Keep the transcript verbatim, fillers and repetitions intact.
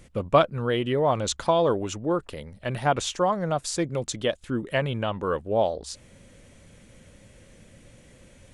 The button radio on his collar was working and had a strong enough signal to get through any number of walls.